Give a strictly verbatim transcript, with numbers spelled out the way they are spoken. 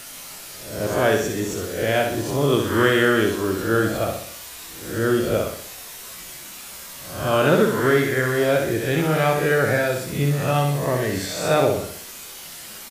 That's why it's, it's a bad, it's one of those gray areas where it's very tough. Very tough. Uh, another gray area, if anyone out there has income from a settlement,